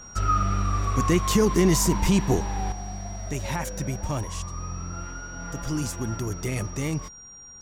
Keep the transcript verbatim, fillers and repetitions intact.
But they killed innocent people. They have to be punished. The police wouldn't do a damn thing.